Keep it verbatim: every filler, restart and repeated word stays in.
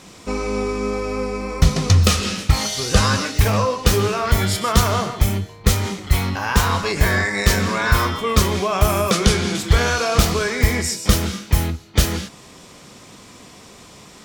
Put on your coat, put on your smile. I'll be hanging around for a while in this better place.